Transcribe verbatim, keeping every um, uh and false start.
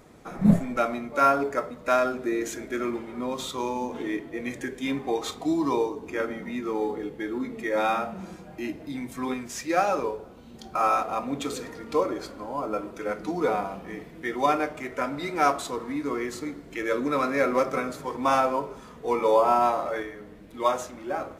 fundamental, capital de Sendero Luminoso eh, en este tiempo oscuro que ha vivido el Perú y que ha eh, influenciado a, a muchos escritores, ¿no? A la literatura eh, peruana, que también ha absorbido eso y que de alguna manera lo ha transformado o lo ha, eh, lo ha asimilado.